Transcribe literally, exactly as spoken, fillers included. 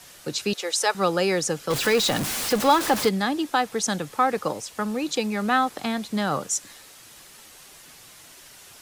which feature several layers of filtration to block up to ninety-five percent of particles from reaching your mouth and nose.